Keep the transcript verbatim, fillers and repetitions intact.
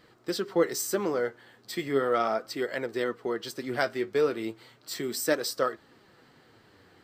This report is similar to your uh, to your end of day report, just that you have the ability to set a start.